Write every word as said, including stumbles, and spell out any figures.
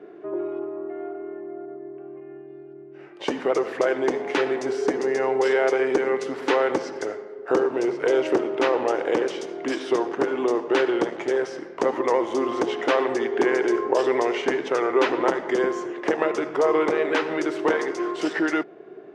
Chief out of flight, nigga can't even see me. I'm way out of here, I'm too far in the sky. Heard me, his ass for the dog, my ashes. Bitch so pretty, little better than Cassie. Puffin' on Zooters and she calling me daddy. Walking on shit, turn it up and not gassy. Came out the gutter, they ain't never me the swagger. Security